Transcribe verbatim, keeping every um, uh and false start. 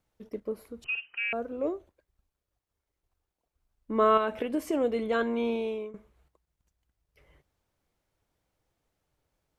posso farlo, ma credo siano degli anni